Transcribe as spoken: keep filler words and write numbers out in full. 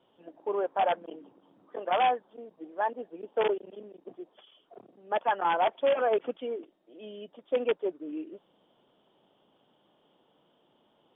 mukuru weparamende kuti ngavazvidzi vandizivisewo inini kuti matanho avatora ekuti tichengetedzwe